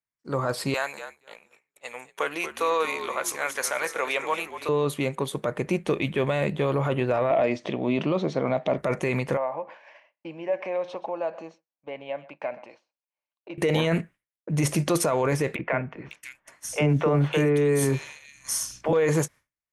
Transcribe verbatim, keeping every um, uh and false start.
Los hacían en, en un pueblito y los hacían artesanales, pero bien bonitos, bien con su paquetito. Y yo, me, yo los ayudaba a distribuirlos, esa era una par- parte de mi trabajo. Y mira que los chocolates venían picantes y tenían distintos sabores de picantes. Entonces, pues